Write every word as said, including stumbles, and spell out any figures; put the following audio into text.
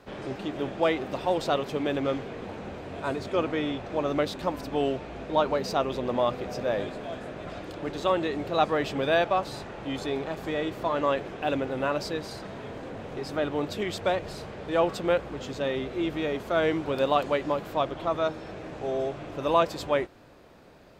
We'll keep the weight of the whole saddle to a minimum, and it's got to be one of the most comfortable lightweight saddles on the market today. We designed it in collaboration with Airbus using F E A finite element analysis. It's available in two specs, the Ultimate, which is a E V A foam with a lightweight microfiber cover, or for the lightest weight,